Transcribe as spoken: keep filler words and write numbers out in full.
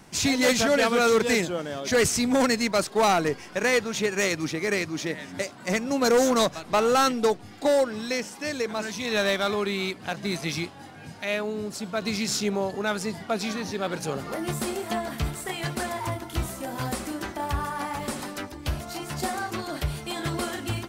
cilieggione sulla tortina, cioè Simone Di Pasquale, reduce, reduce, che reduce, è, è il numero uno ballando con le stelle, ma prescinde dai valori artistici, è un simpaticissimo, una simpaticissima persona.